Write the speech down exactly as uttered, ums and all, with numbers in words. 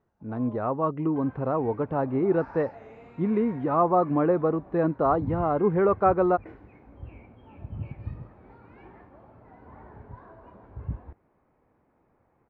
ನಂಗೆ ಯಾವಾಗ್ಲೂ ಒಂಥರ ಒಗಟಾಗೇ ಇರತ್ತೆ. ಇಲ್ಲಿ ಯಾವಾಗ ಮಳೆ ಬರುತ್ತೆ ಅಂತ ಯಾರೂ ಹೇಳೋಕ್ಕಾಗಲ್ಲ.